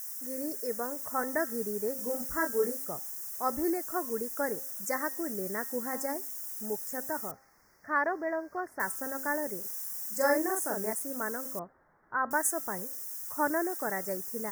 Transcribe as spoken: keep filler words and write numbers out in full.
ଗିରି ଏବଂ ଖଣ୍ଡଗିରିରେ ଗୁମ୍ଫା ଗୁଡ଼ିକ ଅଭିଲେଖ ଗୁଡ଼ିକରେ ଯାହାକୁ ଲେନା କୁହାଯାଏ, ମୁଖ୍ୟତଃ ଖାରବେଳଙ୍କ ଶାସନ କାଳରେ ଜୈନ ସନ୍ନ୍ୟାସୀମାନଙ୍କ ଆବାସ ପାଇଁ ଖନନ କରାଯାଇଥିଲା।